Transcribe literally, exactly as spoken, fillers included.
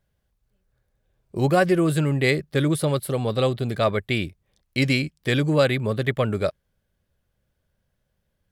ఉగాది రోజు నుండే తెలుగు సంవత్సరం మొదలవుతుంది కాబట్టి ఇది తెలుగువారి మొదటి పండుగ.